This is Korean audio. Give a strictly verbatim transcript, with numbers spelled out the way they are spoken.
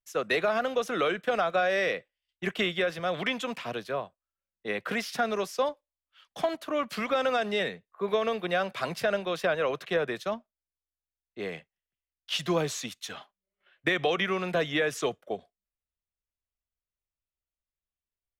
있어. 내가 하는 것을 넓혀 나가해. 이렇게 얘기하지만 우린 좀 다르죠. 예, 크리스찬으로서 컨트롤 불가능한 일, 그거는 그냥 방치하는 것이 아니라 어떻게 해야 되죠? 예, 기도할 수 있죠. 내 머리로는 다 이해할 수 없고.